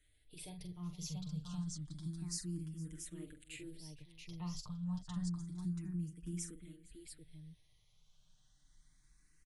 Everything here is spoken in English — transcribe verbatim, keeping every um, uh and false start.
He sent an officer to the cancer to the king of Sweden with a flag of truce, to ask on what terms the king would make peace with him.